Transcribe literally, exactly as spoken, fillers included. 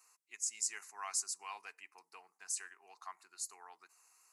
it's easier for us as well that people don't necessarily all come to the store all the time.